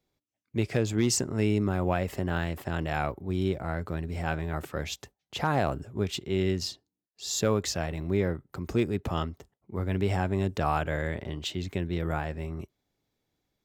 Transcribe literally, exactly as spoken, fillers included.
because recently my wife and I found out we are going to be having our first child, which is so exciting. We are completely pumped. We're going to be having a daughter, and she's going to be arriving